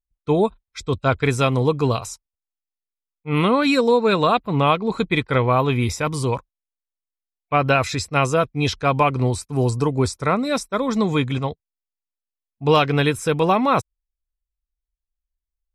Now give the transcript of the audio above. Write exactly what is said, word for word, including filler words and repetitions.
то, что так резануло глаз. Но еловая лапа наглухо перекрывала весь обзор. Подавшись назад, Мишка обогнул ствол с другой стороны и осторожно выглянул. Благо на лице была маска.